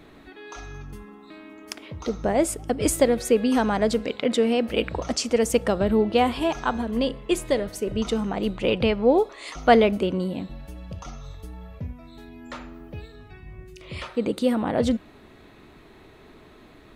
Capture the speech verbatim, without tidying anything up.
तो बस अब इस तरफ से भी हमारा जो बैटर जो है ब्रेड को अच्छी तरह से कवर हो गया है। अब हमने इस तरफ से भी जो हमारी ब्रेड है वो पलट देनी है। ये देखिए हमारा जो